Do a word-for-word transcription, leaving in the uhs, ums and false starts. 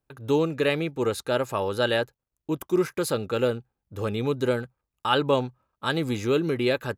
दोन ग्रॅमी पुरस्कार फावो जाल्यात उत्कृश्ट संकलन, ध्वनीमुद्रण, आल्बम आनी व्हिज्युअल मिडिया खातीर.